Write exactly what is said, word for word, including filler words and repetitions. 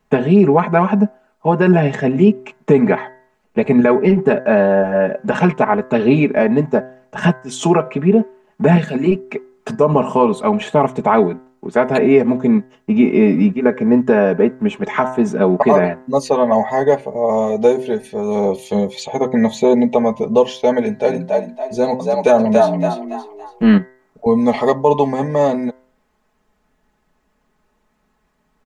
تغيير واحده واحده هو ده اللي هيخليك تنجح. لكن لو انت آه، دخلت على التغيير ان انت خدت الصوره الكبيره، ده هيخليك تتدمر خالص او مش هتعرف تتعود، وساعتها ايه ممكن يجي يجي لك ان انت بقيت مش متحفز او كده تعب يعني. مثلا او حاجه، فده يفرق في في في صحتك النفسيه، ان انت ما تقدرش تعمل انتاج زي ما كنت بتعمل مثلا. امم ومن الحاجات برضو مهمه ان